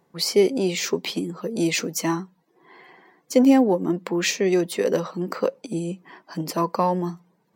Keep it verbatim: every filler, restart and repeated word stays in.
无谢艺术品和艺术家。今天我们不是又觉得很可疑、很糟糕吗？